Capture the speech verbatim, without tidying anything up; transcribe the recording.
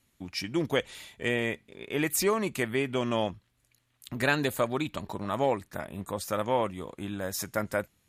Dunque, eh, elezioni che vedono grande favorito ancora una volta in Costa d'Avorio il settantatré